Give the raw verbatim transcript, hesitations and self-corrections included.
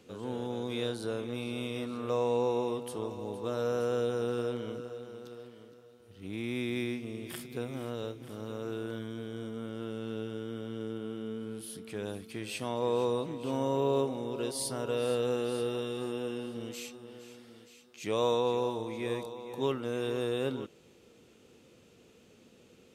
روی زمین لا تهبل ریخته است، کهکشان دور سرش جای گل